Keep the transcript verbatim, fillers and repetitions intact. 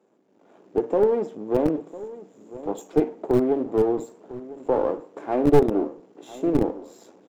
The terrorists went for straight Korean bros for a kinder look, she notes.